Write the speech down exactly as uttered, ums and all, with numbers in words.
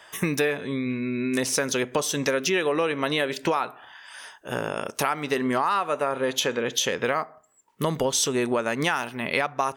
nel senso che posso interagire con loro in maniera virtuale eh, tramite il mio avatar eccetera eccetera, non posso che guadagnarne e abbattere